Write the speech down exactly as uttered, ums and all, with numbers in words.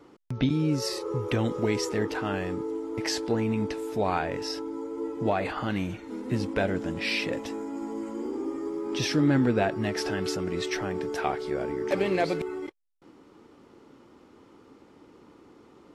Bees don't waste their time explaining to flies why honey is better than shit. Just remember that next time somebody's trying to talk you out of your dreams.